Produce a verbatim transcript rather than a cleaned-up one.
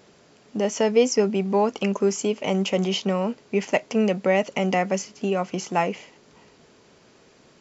the service will be both inclusive and traditional reflecting the breadth and diversity of his life